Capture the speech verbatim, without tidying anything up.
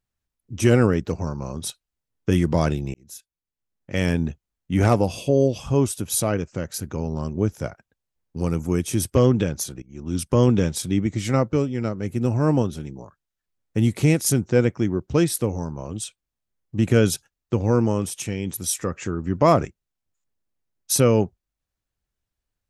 generate the hormones that your body needs. And you have a whole host of side effects that go along with that. One of which is bone density. You lose bone density because you're not built, you're not making the hormones anymore. And you can't synthetically replace the hormones because the hormones change the structure of your body. So